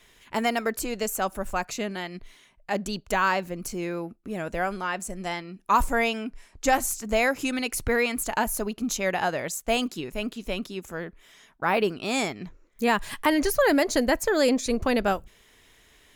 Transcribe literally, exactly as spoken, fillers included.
And then number two, this self-reflection and a deep dive into, you know, their own lives, and then offering just their human experience to us so we can share to others. Thank you. Thank you. Thank you for writing in. Yeah. And I just want to mention, that's a really interesting point about